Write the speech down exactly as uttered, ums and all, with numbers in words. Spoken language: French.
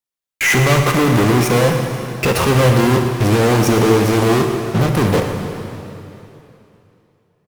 Chemin Claude de Lauzin, quatre-vingt-deux, zéro zéro zéro, Montauban.